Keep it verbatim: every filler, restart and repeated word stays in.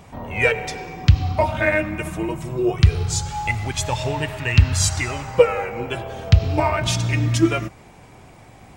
Yet, a handful of warriors, in which the holy flames still burned, marched into the